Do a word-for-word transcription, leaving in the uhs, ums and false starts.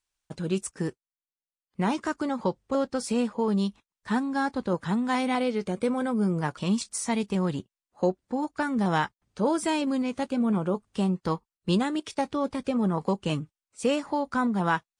取り付く。内角の北方と西方に、環河跡と考えられる建物群が検出されており、北方環河は、東西棟建物ろっけんと、南北棟建物ごけん、西方環河は、